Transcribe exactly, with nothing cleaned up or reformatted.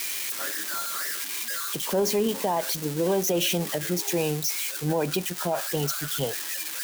The closer he got to the realization of his dreams, the more difficult things became.